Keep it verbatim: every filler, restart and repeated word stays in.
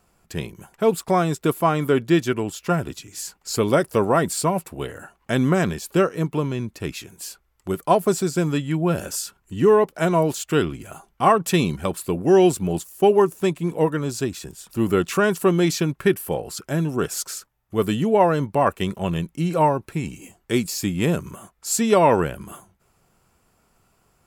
team helps clients define their digital strategies, select the right software, and manage their implementations. With offices in the U S, Europe, and Australia, our team helps the world's most forward-thinking organizations through their transformation pitfalls and risks. Whether you are embarking on an E R P, H C M, C R M,